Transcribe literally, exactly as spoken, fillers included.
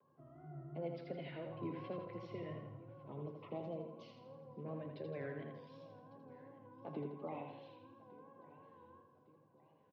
And it's going to help you focus in on the present moment awareness of your breath.